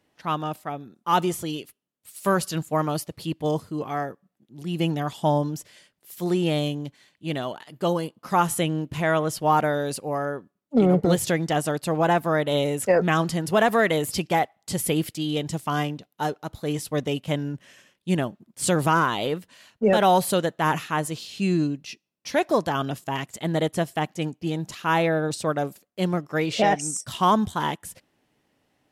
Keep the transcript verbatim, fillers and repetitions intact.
trauma from obviously first and foremost the people who are leaving their homes, fleeing, you know, going, crossing perilous waters or, you know, mm-hmm. blistering deserts or whatever it is, yep. mountains, whatever it is to get to safety and to find a, a place where they can, you know, survive, yep. but also that that has a huge trickle down effect and that it's affecting the entire sort of immigration yes. complex.